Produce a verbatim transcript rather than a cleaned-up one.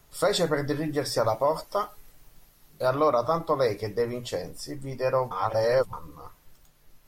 Fece per dirigersi alla porta, e allora tanto lei che De Vincenzi videro Mara e Vanna.